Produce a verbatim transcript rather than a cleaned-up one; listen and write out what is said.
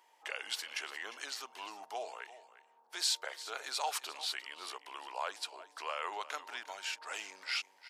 Ghost in Gillingham is the Blue Boy. This spectre is often seen as a blue light or glow accompanied by strange,